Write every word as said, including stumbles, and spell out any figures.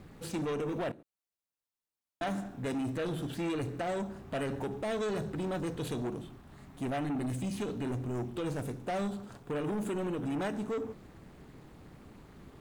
cinco agropecuarios. De administrar un subsidio del Estado para el copago de las primas de estos seguros, que van en beneficio de los productores afectados por algún fenómeno climático